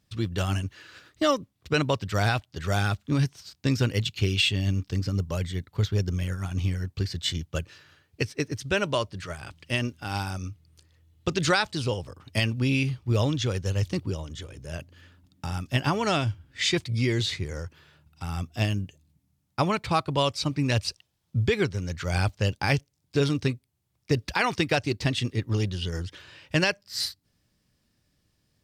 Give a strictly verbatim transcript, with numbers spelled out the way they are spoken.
we've done. And, you know, it's been about the draft, the draft, you know, it's things on education, things on the budget. Of course, we had the mayor on here, police chief, but it's it, it's been about the draft. And um, but the draft is over, and we we all enjoyed that. I think we all enjoyed that. Um, and I want to shift gears here, um, and I want to talk about something that's bigger than the draft that I doesn't think that I don't think got the attention it really deserves, and that's